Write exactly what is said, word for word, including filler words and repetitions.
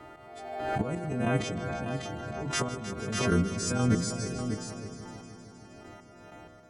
Light in action, action, action, adventure, sound exciting.